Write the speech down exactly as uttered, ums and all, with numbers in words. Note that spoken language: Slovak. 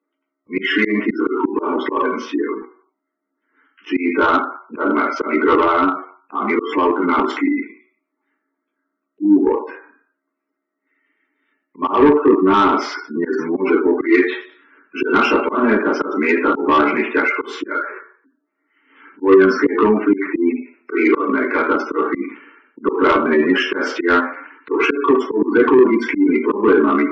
Myšlienky z vrchu blahoslavenstiev. Číta Dagmar Samigrová a Miroslav Trnavský. Úvod. Málo kto z nás dnes môže poprieť, že naša planéta sa zmieta vo vážnych ťažkostiach. Vojenské konflikty, prírodné katastrofy, dopravné nešťastia, to všetko spolu s ekologickými problémami